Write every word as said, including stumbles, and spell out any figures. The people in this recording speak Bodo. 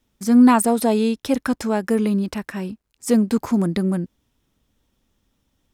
जों नाजावजायै खेरखेथुआ गोरलैनि थाखाय जों दुखु मोनदोंमोन।